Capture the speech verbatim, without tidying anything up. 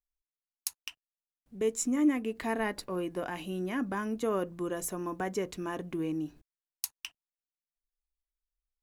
Bech nyanya gi karat oidho ahinya bang' jood bura somo bajet mar dweni.